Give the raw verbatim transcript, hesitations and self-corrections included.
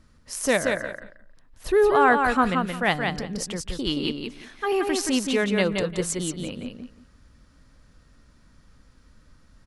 Sir, through, through our, our common, common friend, friend Mister P, I have, I have received, received your note of this evening. evening.